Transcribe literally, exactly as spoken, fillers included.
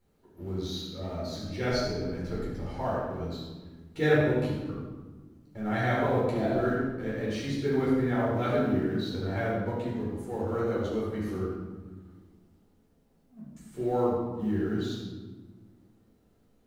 was uh, suggested, and I took it to heart, was get a bookkeeper. And I have a bookkeeper, and, and she's been with me now eleven years, and I had a bookkeeper before her that was with me for four years.